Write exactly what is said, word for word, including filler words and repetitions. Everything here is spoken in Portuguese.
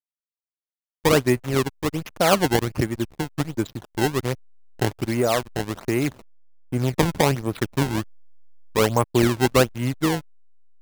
trazer dinheiro que a gente estava, garantir a vida do seu filho, da sua esposa, né? Construir algo com vocês, e não tem pra onde você fugir. É uma coisa da vida